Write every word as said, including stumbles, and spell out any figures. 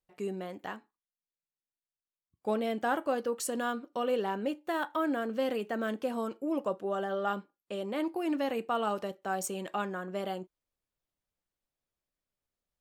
neljäkymmentä. Koneen tarkoituksena oli lämmittää Annan veri tämän kehon ulkopuolella ennen kuin veri palautettaisiin Annan veren